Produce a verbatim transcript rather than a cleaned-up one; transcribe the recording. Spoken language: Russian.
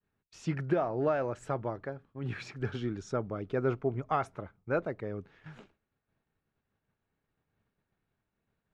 всегда лаяла собака, у них всегда жили собаки. Я даже помню Астра, да, такая вот.